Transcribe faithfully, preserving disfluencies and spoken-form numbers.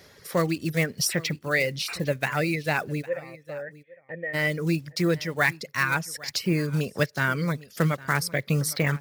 before we even start to bridge to the value that we would offer. And then we do a direct ask to meet with them, like from a prospecting standpoint.